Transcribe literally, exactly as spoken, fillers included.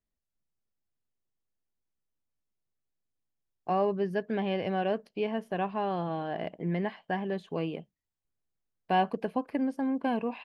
اه بالظبط، ما هي الامارات فيها الصراحة المنح سهلة شوية. فكنت افكر مثلا ممكن اروح